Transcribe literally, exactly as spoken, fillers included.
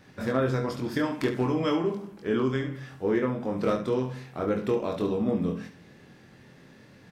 Nacionales da construcción que por un euro eluden ou ir a un contrato aberto a todo o mundo.